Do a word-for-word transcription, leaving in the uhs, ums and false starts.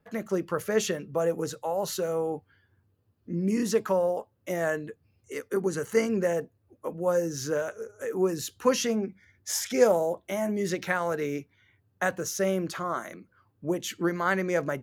technically proficient, but it was also musical, and it, it was a thing that was uh, it was pushing skill and musicality at the same time, which reminded me of my